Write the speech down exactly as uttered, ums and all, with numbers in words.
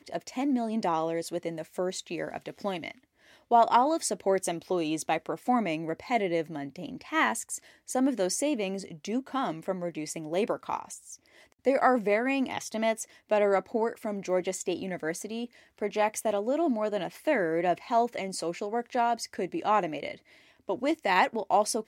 of ten million dollars within the first year of deployment. While Olive supports employees by performing repetitive, mundane tasks, some of those savings do come from reducing labor costs. There are varying estimates, but a report from Georgia State University projects that a little more than a third of health and social work jobs could be automated. But with that will also